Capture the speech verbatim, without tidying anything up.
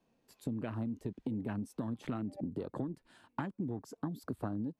zum Geheimtipp in ganz Deutschland. Der Grund: Altenburgs ausgefallene